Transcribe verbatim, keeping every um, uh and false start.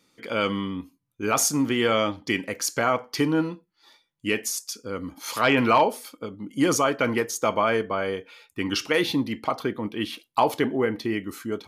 ähm, lassen wir den Expertinnen jetzt ähm, freien Lauf. Ähm, ihr seid dann jetzt dabei bei den Gesprächen, die Patrick und ich auf dem O M T geführt